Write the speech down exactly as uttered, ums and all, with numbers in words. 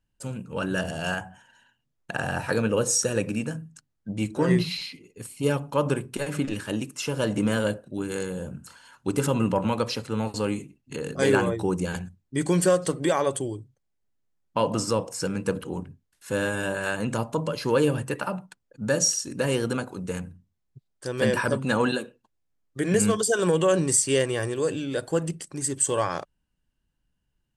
ولا آه، حاجه من اللغات السهله الجديده، ايوه. بيكونش فيها القدر الكافي اللي يخليك تشغل دماغك و... وتفهم البرمجه بشكل نظري، آه، بعيد عن ايوه ايوه، الكود يعني. بيكون فيها التطبيق على طول. اه بالظبط زي ما انت بتقول، فانت هتطبق شويه وهتتعب، بس ده هيخدمك قدام. فانت تمام. طب حاببني اقول لك. بالنسبة مم. مثلا لموضوع النسيان، يعني الو- الأكواد دي بتتنسي بسرعة،